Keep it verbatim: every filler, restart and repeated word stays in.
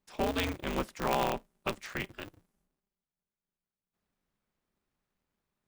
holding and withdrawal of treatment.